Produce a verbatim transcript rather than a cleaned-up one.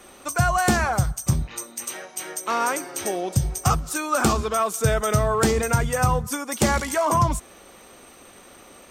the Bel Air. I pulled up to the house about seven or eight, and I yelled to the cabbie, yo, home.